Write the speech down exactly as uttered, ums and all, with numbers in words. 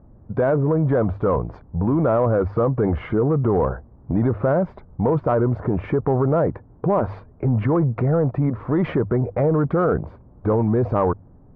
Dazzling gemstones. Blue Nile has something she'll adore. Need it fast? Most items can ship overnight. Plus, enjoy guaranteed free shipping and returns. Don't miss our